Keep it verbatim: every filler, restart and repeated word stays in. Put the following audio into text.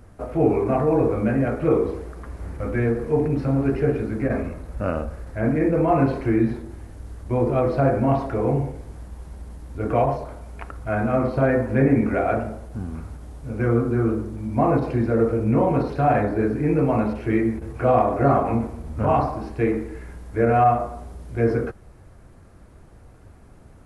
Full, not all of them, many are closed, but they've opened some of the churches again. Ah. And in the monasteries, both outside Moscow, Zagorsk, and outside Leningrad, mm. there, were, there were monasteries that are of enormous size. There's in the monastery ground, vast estate, there are, there's a